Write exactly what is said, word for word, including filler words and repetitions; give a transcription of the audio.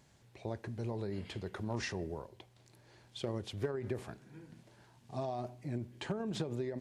applicability to the commercial world. So it's very different. Uh, in terms of the